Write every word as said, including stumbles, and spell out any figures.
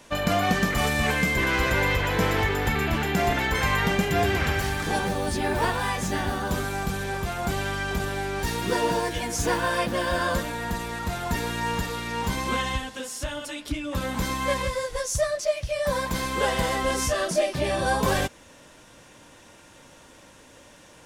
Close your eyes now. Look inside now. Let the sound take you away. Let the sound take you away. Let the sound take you away.